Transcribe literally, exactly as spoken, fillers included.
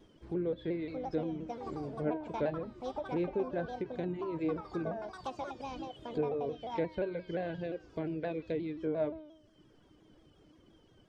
फूलों से एकदम भर चुका है। ये कोई प्लास्टिक का नहीं, रियल फूल है। तो कैसा लग रहा है पंडाल का ये जो आप